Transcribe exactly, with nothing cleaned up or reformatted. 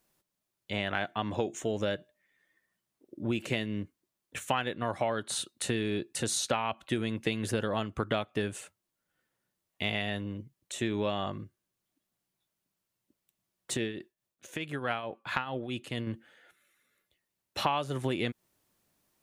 and I, I'm hopeful that we can find it in our hearts to to stop doing things that are unproductive, and to um, to figure out how we can positively impact